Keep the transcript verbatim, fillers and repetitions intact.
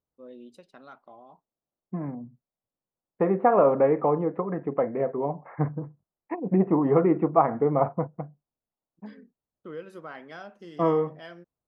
Người thì chắc chắn là có. Ừm. Thế thì chắc là ở đấy có nhiều chỗ để chụp ảnh đẹp, đúng không? Đi chủ yếu đi chụp ảnh thôi mà. Chủ yếu là chụp ảnh nhá, thì Ừ. em